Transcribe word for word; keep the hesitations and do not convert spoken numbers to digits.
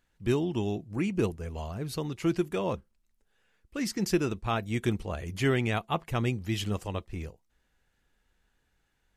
build or rebuild their lives on the truth of God. Please consider the part you can play during our upcoming Vision-a-thon appeal.